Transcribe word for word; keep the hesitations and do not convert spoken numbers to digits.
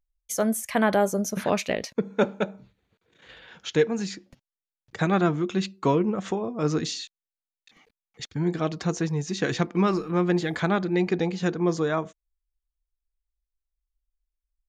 sonst Kanada sonst so vorstellt. Stellt man sich Kanada wirklich goldener vor? Also ich, ich bin mir gerade tatsächlich nicht sicher. Ich habe immer, so- immer, wenn ich an Kanada denke, denke ich halt immer so, ja,